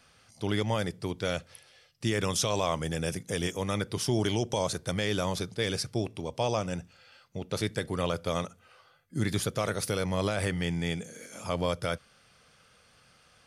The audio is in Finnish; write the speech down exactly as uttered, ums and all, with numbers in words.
Tuli jo mainittua tämä tiedon salaaminen, eli on annettu suuri lupaus, että meillä on se, teille se puuttuva palanen, mutta sitten kun aletaan yritystä tarkastelemaan lähemmin, niin havaitaan, että